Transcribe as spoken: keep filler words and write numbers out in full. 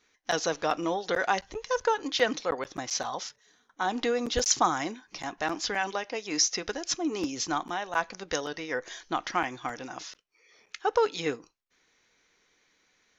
As I've gotten older, I think I've gotten gentler with myself. I'm doing just fine. Can't bounce around like I used to, but that's my knees, not my lack of ability or not trying hard enough. How about you?